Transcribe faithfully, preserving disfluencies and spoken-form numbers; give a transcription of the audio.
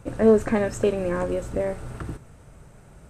It was kind of stating the obvious there.